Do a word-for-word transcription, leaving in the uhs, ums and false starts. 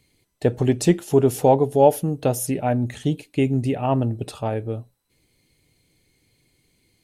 Der Politik wurde vorgeworfen, dass sie einen Krieg gegen die Armen betreibe.